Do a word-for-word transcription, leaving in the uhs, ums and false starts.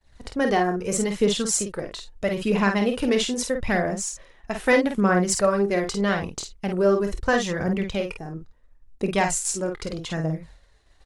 Madame is an official secret, but if you have any commissions for Paris, a friend of mine is going there tonight, and will with pleasure undertake them. The guests looked at each other.